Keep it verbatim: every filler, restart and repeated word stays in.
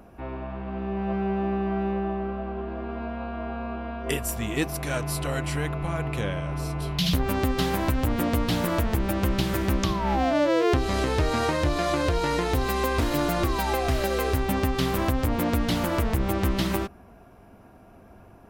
It's the It's Got Star Trek podcast.